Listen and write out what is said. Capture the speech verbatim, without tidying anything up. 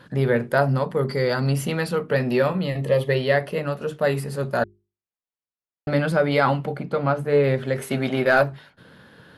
libertad, ¿no? Porque a mí sí me sorprendió mientras veía que en otros países o tal, al menos había un poquito más de flexibilidad